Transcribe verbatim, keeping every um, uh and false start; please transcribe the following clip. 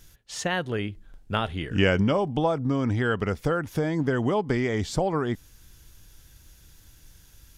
Sadly, not here. Yeah, no blood moon here, but a third thing, there will be a solar eclipse.